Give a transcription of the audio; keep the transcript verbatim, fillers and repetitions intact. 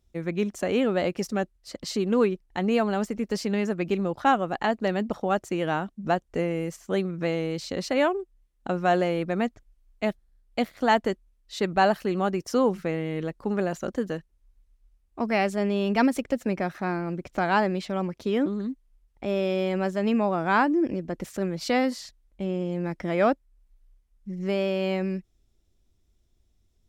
בגיל צעיר, זאת אומרת, שינוי. אני אומנם עשיתי את השינוי הזה בגיל מאוחר, אבל את באמת בחורה צעירה, בת עשרים ושש היום, אבל באמת, איך, איך החלטת שבא לך ללמוד עיצוב ולקום ולעשות את זה? אוקיי, אז אני גם אציג את עצמי ככה בקצרה למי שלא מכיר. Mm-hmm. אז אני מור ארד, אני בת עשרים ושש, מהקריות, ו...